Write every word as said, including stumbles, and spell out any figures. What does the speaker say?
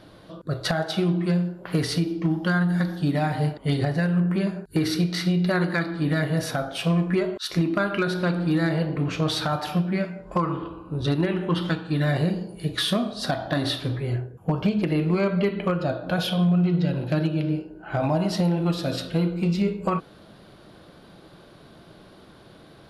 पचासी रुपया। AC to tyre का किराया है एक हजार रुपया। एसी थ्री टायर का किराया है सात सौ रुपया। स्लीपर क्लास का किराया है दो सौ सात रुपया और जनरल कोच का किराया है एक सौ सत्ताईस रुपया। अधिक रेलवे अपडेट और यात्रा संबंधित जानकारी के लिए हमारे चैनल को सब्सक्राइब कीजिए और